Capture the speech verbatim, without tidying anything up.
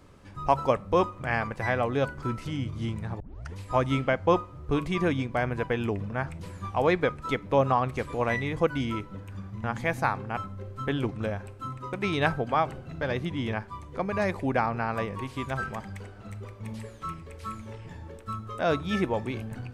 พอกดปุ๊บอ่ามันจะให้เราเลือกพื้นที่ยิงนะครับพอยิงไปปุ๊บพื้นที่เธอยิงไปมันจะเป็นหลุมนะเอาไว้แบบเก็บตัวนอนเก็บตัวอะไรนี่โคตรดีนะแค่สามนัดเป็นหลุมเลยก็ดีนะผมว่าเป็นอะไรที่ดีนะก็ไม่ได้คูลดาวน์นานอะไรอย่างที่คิดนะผมว่าเออยี่สิบกว่าวิ